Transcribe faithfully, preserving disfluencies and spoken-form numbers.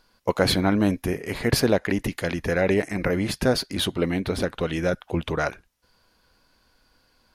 Ocasionalmente ejerce la crítica literaria en revistas y suplementos de actualidad cultural.